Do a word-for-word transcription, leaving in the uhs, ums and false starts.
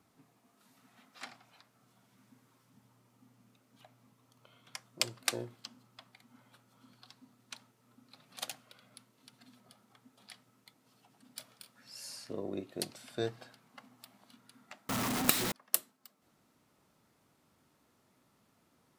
Okay. So we could fit